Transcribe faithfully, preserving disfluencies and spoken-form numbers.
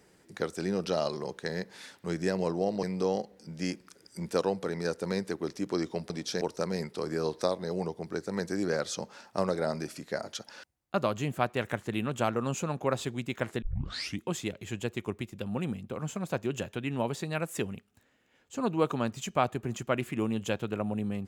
Il cartellino giallo che noi diamo all'uomo di interrompere immediatamente quel tipo di comportamento e di adottarne uno completamente diverso ha una grande efficacia. Ad oggi infatti al cartellino giallo non sono ancora seguiti i cartellini rossi, ossia i soggetti colpiti da ammonimento non sono stati oggetto di nuove segnalazioni. Sono due, come anticipato, i principali filoni oggetto dell'ammonimento.